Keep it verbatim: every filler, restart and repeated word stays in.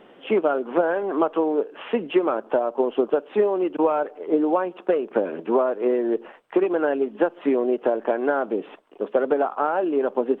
Ċiva l-Gvern matul sitt ġimgħat ta' konsultazzjoni dwar il-White Paper dwar il-kriminalizzazzjoni tal-kannabis. Dottor Bella qal li l-oppożizzjoni